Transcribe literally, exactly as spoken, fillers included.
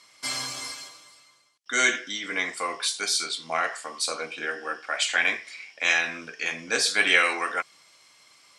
Good evening, folks. This is Mark from Southern Tier WordPress Training, and in this video we're going